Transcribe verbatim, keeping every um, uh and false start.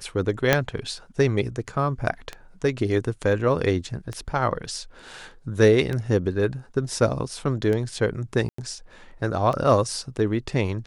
Democrats were the grantors. They made the compact. They gave the federal agent its powers. They inhibited themselves from doing certain things, and all else they retained